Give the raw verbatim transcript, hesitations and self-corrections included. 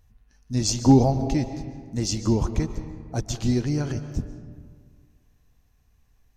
Ne zigoran ket, ne zigor ket, ha digeriñ a rit.